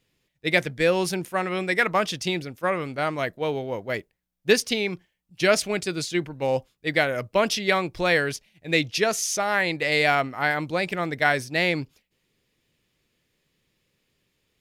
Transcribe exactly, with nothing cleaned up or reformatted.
They got the Bills in front of them. They got a bunch of teams in front of them that I'm like, whoa, whoa, whoa, wait. This team just went to the Super Bowl. They've got a bunch of young players, and they just signed a, um, I, I'm blanking on the guy's name.